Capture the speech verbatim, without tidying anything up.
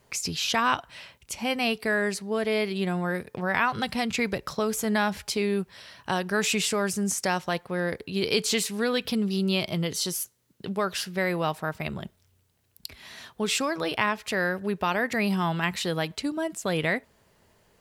He shot ten acres, wooded, you know, we're, we're out in the country, but close enough to uh, grocery stores and stuff. Like we're, it's just really convenient, and it's just it works very well for our family. Well, shortly after we bought our dream home, actually like two months later,